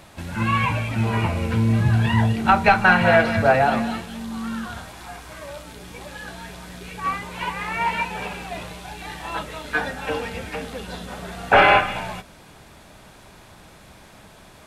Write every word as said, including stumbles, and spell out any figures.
I've got my hairspray out.